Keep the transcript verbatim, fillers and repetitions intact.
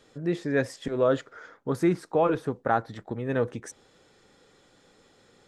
Deixa você assistir, lógico. Você escolhe o seu prato de comida, né? O que que